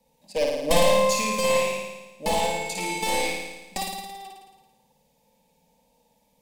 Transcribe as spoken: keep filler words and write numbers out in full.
So one, two, three, one, two, three.